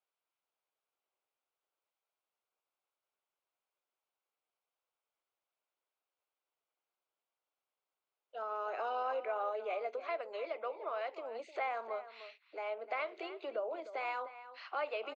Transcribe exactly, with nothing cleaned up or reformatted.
Trời ơi, rồi vậy là tôi thấy bạn nghĩ là đúng rồi á chứ, nghĩ sao mà làm tám tiếng chưa đủ hay sao? Ơi vậy bây